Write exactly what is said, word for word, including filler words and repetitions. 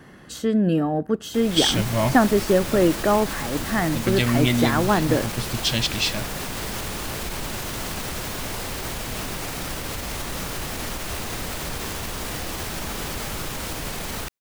吃牛不吃羊，像这些会高排碳就是排甲烷的。